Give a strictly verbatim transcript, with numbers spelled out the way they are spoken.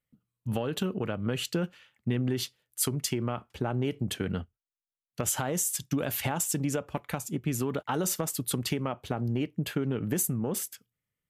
wollte oder möchte, nämlich zum Thema Planetentöne. Das heißt, du erfährst in dieser Podcast-Episode alles, was du zum Thema Planetentöne wissen musst.